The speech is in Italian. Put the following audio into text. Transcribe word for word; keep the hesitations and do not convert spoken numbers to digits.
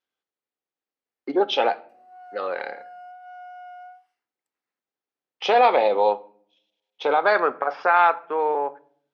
Io ce l'ho. No, eh. Ce l'avevo, ce l'avevo in passato,